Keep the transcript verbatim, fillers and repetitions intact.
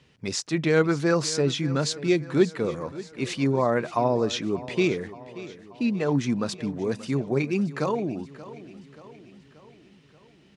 Mister d'Urberville says you must be a good girl if you are at all as you appear. He knows you must be worth your weight in gold.